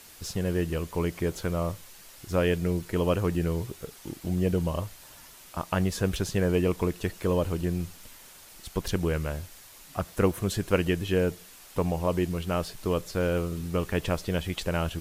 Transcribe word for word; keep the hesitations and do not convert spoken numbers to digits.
přesně nevěděl, kolik je cena za jednu kilowatthodinu u mě doma. A ani jsem přesně nevěděl, kolik těch kilowatthodin spotřebujeme. A troufnu si tvrdit, že to mohla být možná situace velké části našich čtenářů.